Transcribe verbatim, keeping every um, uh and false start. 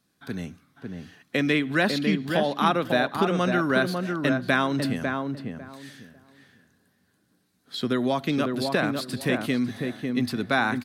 happening. And they rescued, and they rescued Paul out of Paul that, put, him, of under that rest, put him under rest, and bound and him. Bound him. So they're walking so up they're the walking steps, up to, steps take him to take him into the back.